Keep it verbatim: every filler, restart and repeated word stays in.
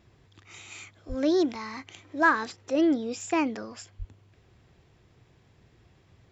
Lena loves the new sandals.